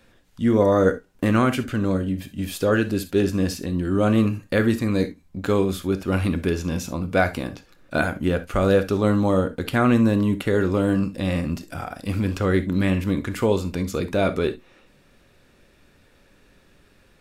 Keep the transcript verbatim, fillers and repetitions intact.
You are an entrepreneur. You've you've started this business and you're running everything that goes with running a business on the back end. Uh, you probably have to learn more accounting than you care to learn, and uh, inventory management controls and things like that. But